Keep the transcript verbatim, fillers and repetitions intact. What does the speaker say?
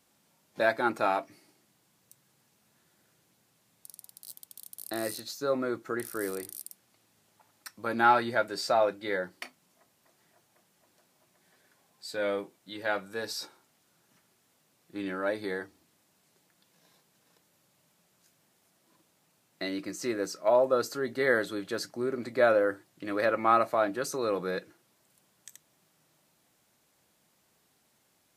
back on top. And it should still move pretty freely. But now you have this solid gear. So you have this unit right here. And you can see this, all those three gears, we've just glued them together. You know, we had to modify them just a little bit.